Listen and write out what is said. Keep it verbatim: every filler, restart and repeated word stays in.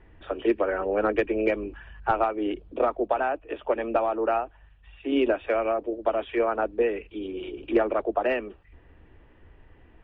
sentit, perquè en el moment en què tinguem a Gavi recuperat és quan hem de valorar si la seva recuperació ha anat bé i, i el recuperem